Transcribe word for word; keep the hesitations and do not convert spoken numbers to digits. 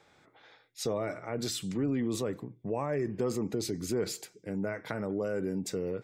So I, I just really was like, why doesn't this exist? And that kind of led into